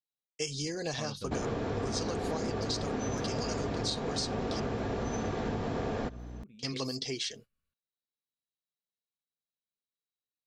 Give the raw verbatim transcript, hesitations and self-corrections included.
A year and a half ago, Mozilla quietly started working on an open source implementation.